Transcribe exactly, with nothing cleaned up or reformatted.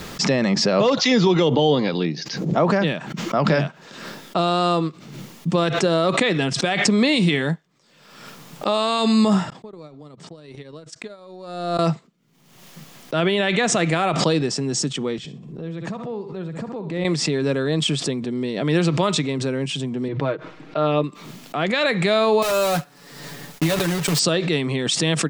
standing. So both teams will go bowling at least. Okay. Yeah. Okay. Yeah. Um, but uh, okay, then it's back to me here. Um, what do I want to play here? Let's go. Uh, I mean, I guess I gotta play this in this situation. There's a couple. There's a couple games here that are interesting to me. I mean, there's a bunch of games that are interesting to me, but um, I gotta go. Uh, the other neutral site game here, Stanford